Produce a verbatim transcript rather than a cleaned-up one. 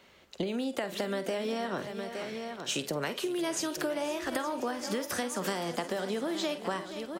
Limite ta flamme intérieure. Je suis ton accumulation de colère, d'angoisse, de stress, enfin t'as peur du rejet quoi.